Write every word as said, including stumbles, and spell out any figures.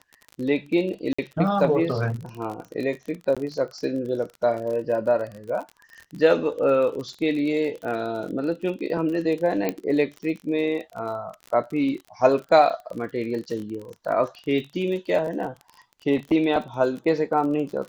लेकिन इलेक्ट्रिक हाँ वो तभी तो है। हाँ, इलेक्ट्रिक तभी सक्सेस मुझे लगता है ज़्यादा रहेगा जब अ, उसके लिए अ, मतलब क्योंकि हमने देखा है ना कि इलेक्ट्रिक में अ, काफी हल्का मटेरियल चाहिए होता है और खेती में क्या है ना, खेती में आप हल्के से काम नहीं कर